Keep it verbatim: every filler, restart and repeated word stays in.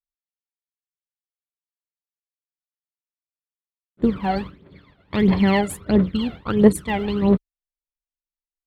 To help and has a deep understanding of